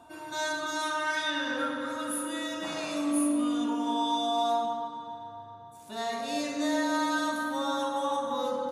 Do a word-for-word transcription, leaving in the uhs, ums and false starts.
فإذا